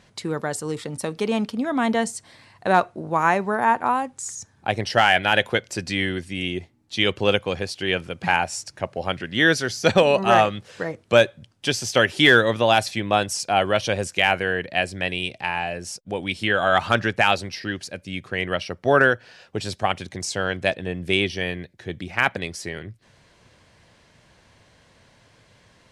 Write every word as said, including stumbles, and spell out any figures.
to a resolution. So Gideon, can you remind us about why we're at odds? I can try. I'm not equipped to do the geopolitical history of the past couple hundred years or so. Right, um, right. But just to start here, over the last few months, uh, Russia has gathered as many as what we hear are one hundred thousand troops at the Ukraine-Russia border, which has prompted concern that an invasion could be happening soon.